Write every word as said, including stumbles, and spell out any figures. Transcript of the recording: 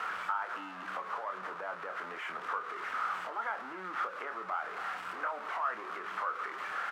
that is according to their definition of perfect. Well, I got news for everybody. No party is perfect.